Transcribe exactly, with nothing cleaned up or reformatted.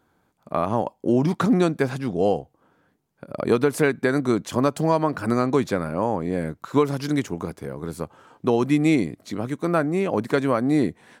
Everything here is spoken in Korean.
아, 한 오, 육 학년 때 사주고 여덟 살 때는 그 전화 통화만 가능한 거 있잖아요. 예, 그걸 사주는 게 좋을 것 같아요. 그래서 너 어디니? 지금 학교 끝났니? 어디까지 왔니?